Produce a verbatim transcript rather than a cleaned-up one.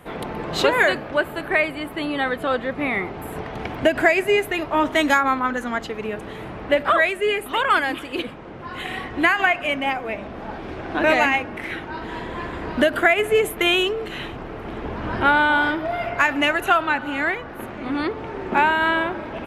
Sure. What's the, what's the craziest thing you never told your parents? The craziest thing, oh thank God my mom doesn't watch your videos. The craziest oh, hold thing, on auntie. Not like in that way. Okay. But like the craziest thing uh, I've never told my parents. Mm-hmm. Uh